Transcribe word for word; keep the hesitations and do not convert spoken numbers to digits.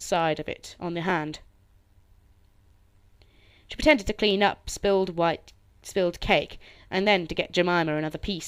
side of it on the hand. She pretended to clean up spilled white spilled cake, and then to get Jemima another piece.